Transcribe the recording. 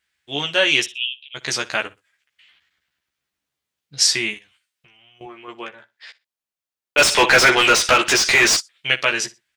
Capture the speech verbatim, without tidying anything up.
Segunda y esta última que sacaron. Sí, muy, muy buena. Las pocas segundas partes que es, me parece.